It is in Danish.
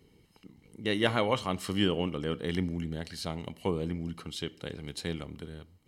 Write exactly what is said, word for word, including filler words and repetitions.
Jeg, jeg har jo også rent forvirret rundt og lavet alle mulige mærkelige sange, og prøvet alle mulige koncepter, som jeg talte om, det der